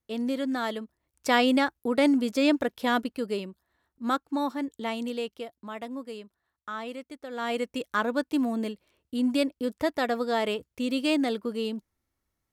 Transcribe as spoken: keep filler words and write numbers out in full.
എന്നിരുന്നാലും, ചൈന ഉടൻ വിജയം പ്രഖ്യാപിക്കുകയും മക്‌മോഹൻ ലൈനിലേക്ക് മടങ്ങുകയും ആയിരത്തിതൊള്ളായിരത്തിഅറുപത്തിമൂന്നിൽ ഇന്ത്യൻ യുദ്ധത്തടവുകാരെ തിരികെ നൽകുകയും.